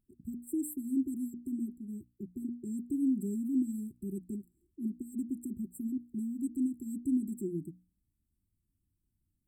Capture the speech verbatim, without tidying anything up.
പക്ഷെ സ്വയം പര്യാപ്തമാക്കുക ഒപ്പം ഏറ്റവും ജൈവമായ തരത്തിൽ ഉൽപ്പാദിപ്പിച്ച ഭക്ഷണം ലോകത്തിന് കയറ്റുമതി ചെയ്യുക.